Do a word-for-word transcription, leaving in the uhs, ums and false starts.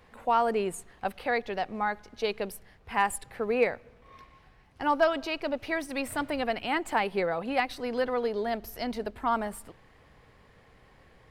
qualities of character that marked Jacob's past career. And although Jacob appears to be something of an anti-hero, he actually literally limps into the promised